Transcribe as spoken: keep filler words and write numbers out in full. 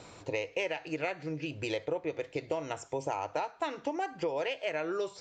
era irraggiungibile proprio perché donna sposata, tanto maggiore era lo